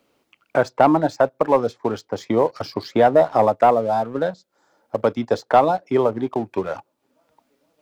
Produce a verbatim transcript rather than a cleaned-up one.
Està amenaçat per la desforestació associada a la tala d'arbres a petita escala i l'agricultura.